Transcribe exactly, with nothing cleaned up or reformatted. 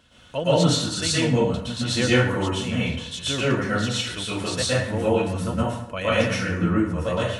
Almost at the same moment, Missus Aircourt's maid stirred her mistress over the second volume of the novel by entering the room with a letter.